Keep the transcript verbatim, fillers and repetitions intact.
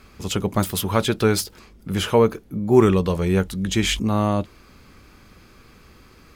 To, czego Państwo słuchacie, to jest wierzchołek góry lodowej. Jak gdzieś na